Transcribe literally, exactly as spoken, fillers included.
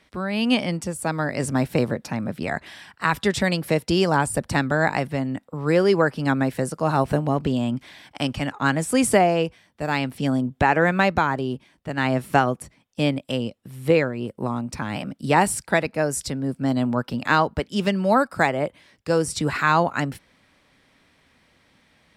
Spring into summer is my favorite time of year. After turning fifty last September, I've been really working on my physical health and well-being and can honestly say that I am feeling better in my body than I have felt in a very long time. Yes, credit goes to movement and working out, but even more credit goes to how I'm